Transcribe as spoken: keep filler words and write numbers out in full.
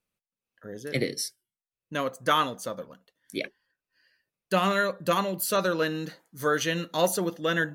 Or is it? It is. No, it's Donald Sutherland. Yeah. Donald, Donald Sutherland version, also with Leonard